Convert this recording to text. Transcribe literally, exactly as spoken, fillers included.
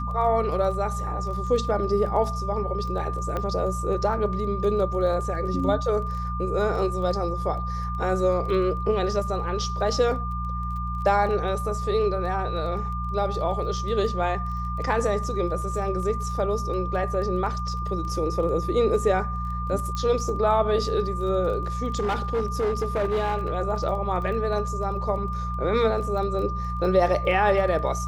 Frauen oder sagst, ja, das war so furchtbar, mit dir hier aufzuwachen, warum ich denn da jetzt einfach das, äh, da geblieben bin, obwohl er das ja eigentlich Mhm. wollte und, äh, und so weiter und so fort. Also, hm, und wenn ich das dann anspreche, dann äh, ist das für ihn dann ja, äh, glaube ich, auch äh, schwierig, weil er kann es ja nicht zugeben. Das ist ja ein Gesichtsverlust und gleichzeitig ein Machtpositionsverlust. Also für ihn ist ja das Schlimmste, glaube ich, äh, diese gefühlte Machtposition zu verlieren. Er sagt auch immer, wenn wir dann zusammenkommen oder wenn wir dann zusammen sind, dann wäre er ja der Boss.